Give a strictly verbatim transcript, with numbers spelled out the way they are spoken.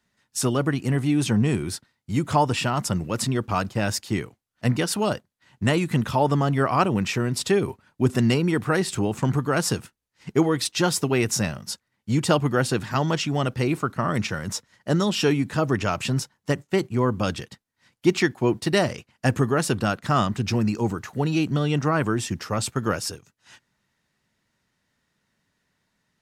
Celebrity interviews or news, you call the shots on what's in your podcast queue. And guess what? Now you can call them on your auto insurance too with the Name Your Price tool from Progressive. It works just the way it sounds. You tell Progressive how much you want to pay for car insurance, and they'll show you coverage options that fit your budget. Get your quote today at Progressive dot com to join the over twenty-eight million drivers who trust Progressive.